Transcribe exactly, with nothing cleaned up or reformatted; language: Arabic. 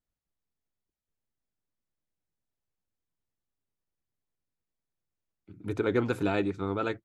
بتبقى جامده في العادي، فما بالك